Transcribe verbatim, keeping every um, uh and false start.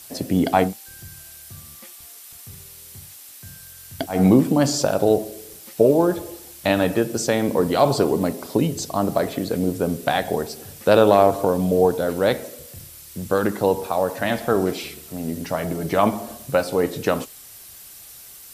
to be, I, I moved my saddle forward, and I did the same, or the opposite, with my cleats on the bike shoes. I moved them backwards. That allowed for a more direct vertical power transfer, which, I mean, you can try and do a jump. The best way to jump